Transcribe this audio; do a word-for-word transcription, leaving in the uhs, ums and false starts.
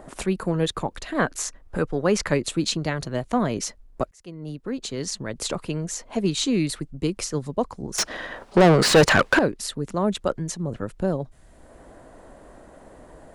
three-cornered cocked hats, purple waistcoats reaching down to their thighs, buckskin knee breeches, red stockings, heavy shoes with big silver buckles, long surt-out coats with large buttons and mother-of-pearl.